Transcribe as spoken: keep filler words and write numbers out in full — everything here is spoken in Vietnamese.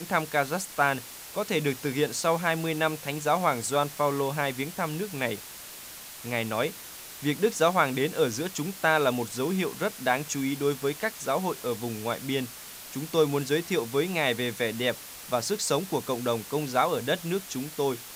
thăm Kazakhstan có thể được thực hiện sau hai mươi năm Thánh Giáo Hoàng Gioan Paulo đệ nhị viếng thăm nước này. Ngài nói, việc Đức Giáo Hoàng đến ở giữa chúng ta là một dấu hiệu rất đáng chú ý đối với các giáo hội ở vùng ngoại biên. Chúng tôi muốn giới thiệu với Ngài về vẻ đẹp và sức sống của cộng đồng Công giáo ở đất nước chúng tôi.